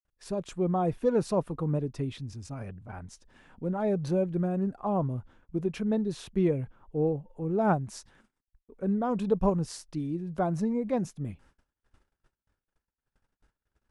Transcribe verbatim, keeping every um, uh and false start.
Such were my philosophical meditations as I advanced, when I observed a man in armour, with a tremendous spear or, or lance, and mounted upon a steed, advancing against me.